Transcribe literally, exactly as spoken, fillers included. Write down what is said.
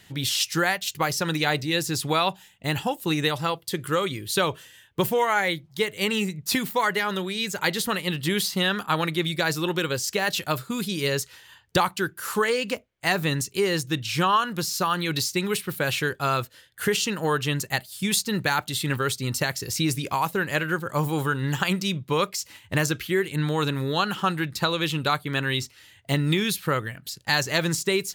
be stretched by some of the ideas as well, and hopefully they'll help to grow you. So before I get any too far down the weeds, I just want to introduce him. I want to give you guys a little bit of a sketch of who he is. Doctor Craig Evans is the John Bisagno Distinguished Professor of Christian Origins at Houston Baptist University in Texas. He is the author and editor of over ninety books and has appeared in more than one hundred television documentaries and news programs. As Evans states,